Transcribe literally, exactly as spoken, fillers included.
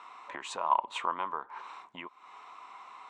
yourselves. Remember, you